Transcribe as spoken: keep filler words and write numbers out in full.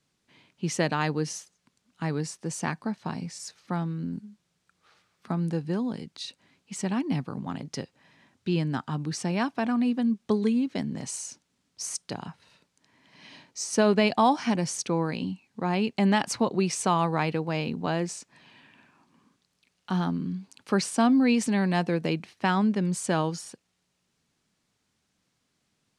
He said, I was, I was the sacrifice from, from the village. He said, I never wanted to be in the Abu Sayyaf. I don't even believe in this stuff. So they all had a story, right? And that's what we saw right away was, um, for some reason or another, they'd found themselves